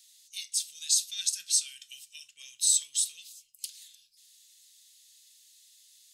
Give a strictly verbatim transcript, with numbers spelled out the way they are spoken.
it for this first episode of Oddworld Soulstorm.